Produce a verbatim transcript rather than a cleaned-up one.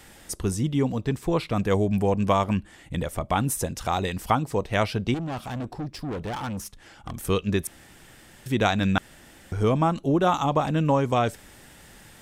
das Präsidium und den Vorstand erhoben worden waren. In der Verbandszentrale in Frankfurt herrsche demnach eine Kultur der Angst. Am vierten Dezember wieder einen Hörmann oder aber eine Neuwahl